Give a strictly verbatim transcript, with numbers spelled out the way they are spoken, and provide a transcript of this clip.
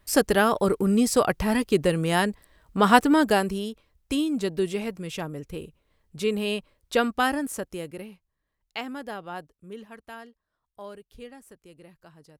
سترہ اور انیس سو اٹھارہ کے درمیان مہاتما گاندھی تین جدوجہد میں شامل تھے جنہیں چمپارن ستیہ گرہ، احمد آباد مل ہڑتال اور کھیڑا ستیہ گرہ کہا جاتا ہے۔